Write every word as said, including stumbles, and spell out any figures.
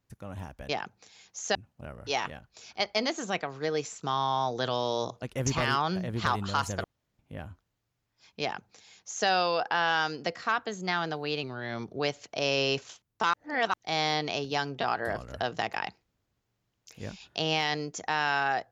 going to happen. Yeah. So whatever. Yeah. yeah. And, and this is like a really small little like everybody, town everybody knows hospital. Everybody. Yeah. Yeah. So um, the cop is now in the waiting room with a father and a young daughter, daughter. Of, of that guy. Yeah. And uh,